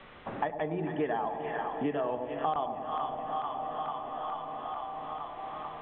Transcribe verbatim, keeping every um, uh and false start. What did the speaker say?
I, I need to get out, you know. Um,